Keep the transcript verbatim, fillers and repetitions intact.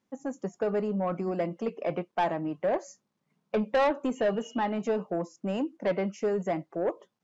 services discovery module and click edit parameters. Enter the service manager host name, credentials and port.